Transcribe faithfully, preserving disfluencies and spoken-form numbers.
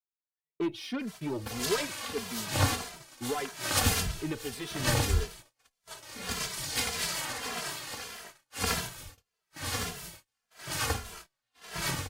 It should feel great to be right in the position that you're in.